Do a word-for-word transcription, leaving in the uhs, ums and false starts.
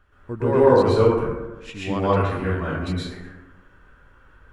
Her door was open. She wanted to hear my music.